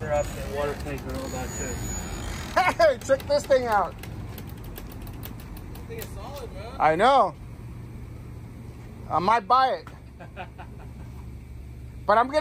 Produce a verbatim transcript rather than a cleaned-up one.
Up the water tank and all that too. Hey, check this thing out. I think it's solid, man. I know. I might buy it. But I'm gonna